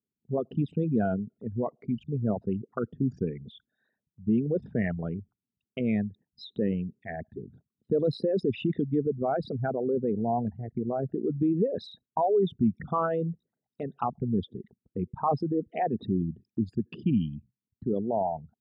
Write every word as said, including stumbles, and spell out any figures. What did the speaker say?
What keeps me young and what keeps me healthy are two things: being with family and staying active. Phyllis says if she could give advice on how to live a long and happy life, it would be this: always be kind and optimistic. A positive attitude is the key to a long